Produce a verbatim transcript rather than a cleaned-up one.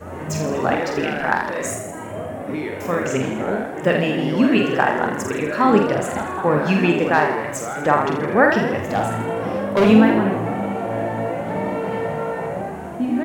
it's really like to be in practice. For example, that maybe you read the guidelines but your colleague doesn't, or you read the guidelines but the doctor you're working with doesn't, or you might want to